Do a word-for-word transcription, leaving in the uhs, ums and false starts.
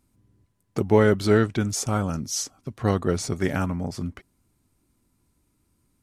The boy observed in silence the progress of the animals and people.